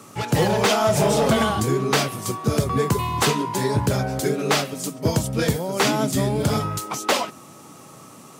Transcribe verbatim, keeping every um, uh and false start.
All eyes on me. Live the life as a thug nigga till the day I die. Live the life as a boss player. All eyes on me. I started